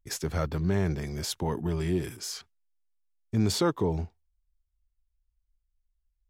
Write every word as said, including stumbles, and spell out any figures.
of how demanding this sport really is. In the circle,